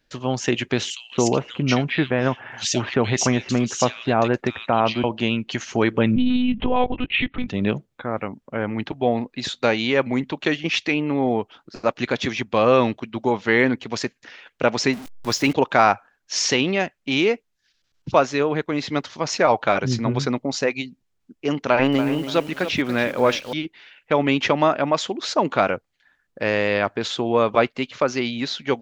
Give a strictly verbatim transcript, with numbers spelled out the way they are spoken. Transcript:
vão ser de pessoas que não tiveram o seu reconhecimento facial detectado, alguém que foi banido, algo do tipo, entendeu? Cara, é muito bom. Isso daí é muito o que a gente tem nos aplicativos de banco, do governo, que você, para você, você tem que colocar senha e fazer o reconhecimento facial, cara, uhum. Senão você não consegue entrar em nenhum dos aplicativos, né? Eu acho que realmente é uma, é uma solução, cara. É, a pessoa vai ter que fazer isso de